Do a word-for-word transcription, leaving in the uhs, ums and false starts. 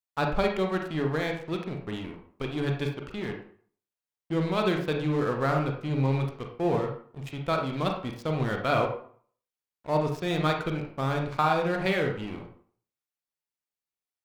I piked over to your ranch looking for you, but you had disappeared. Your mother said you were around a few moments before, and she thought you must be somewhere about. All the same, I couldn't find hide or hair of you."